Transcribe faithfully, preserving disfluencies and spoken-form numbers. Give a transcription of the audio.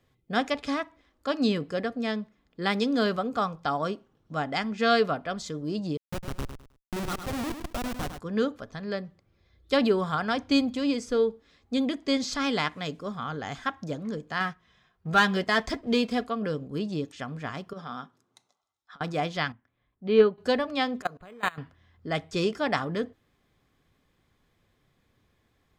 Nói cách khác, có nhiều Cơ Đốc nhân là những người vẫn còn tội và đang rơi vào trong sự hủy diệt. Họ không biết ơn thật của nước và Thánh Linh. Cho dù họ nói tin Chúa Giêsu, nhưng đức tin sai lạc này của họ lại hấp dẫn người ta và người ta thích đi theo con đường hủy diệt rộng rãi của họ. Họ dạy rằng điều Cơ Đốc nhân cần phải làm là chỉ có đạo đức.